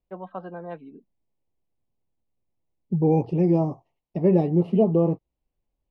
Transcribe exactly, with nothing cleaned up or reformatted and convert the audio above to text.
que eu vou fazer na minha vida. Bom, que legal. É verdade, meu filho adora.